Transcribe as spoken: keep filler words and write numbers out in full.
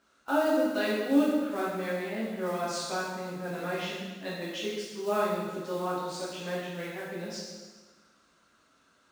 "Oh, that they would!" cried Marianne, her eyes sparkling with animation and her cheeks glowing with the delight of such imaginary happiness.